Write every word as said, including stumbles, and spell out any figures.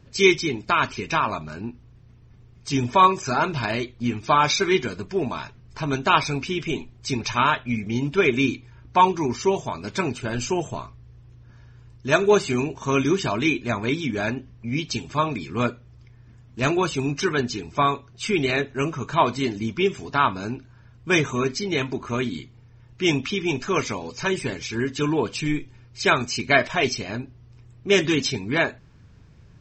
接近大铁栅栏门。警方此安排引发示威者的不满，他们大声批评警察与民对立，帮助说谎的政权说谎。梁国雄和刘小丽两位议员与警方理论。梁国雄质问警方，去年仍可靠近礼宾府大门，为何今年不可以，并批评特首参选时就落区，向乞丐派钱。面对请愿，